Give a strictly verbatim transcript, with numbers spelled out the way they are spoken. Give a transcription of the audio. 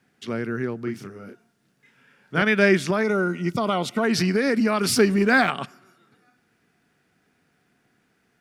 later, he'll be through it. ninety days later, you thought I was crazy then, you ought to see me now.